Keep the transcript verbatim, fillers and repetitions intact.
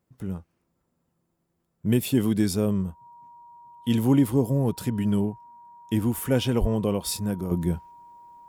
Méfiez-vous des hommes. Ils vous livreront aux tribunaux et vous flagelleront dans leurs synagogues.